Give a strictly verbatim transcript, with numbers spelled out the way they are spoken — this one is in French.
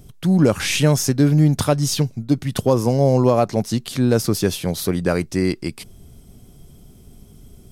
pour tous leurs chiens. C'est devenu une tradition depuis trois ans en Loire-Atlantique. L'association Solidarité et